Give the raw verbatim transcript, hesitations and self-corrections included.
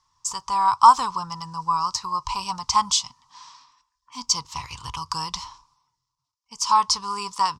is that there are other women in the world who will pay him attention. It did very little good. It's hard to believe that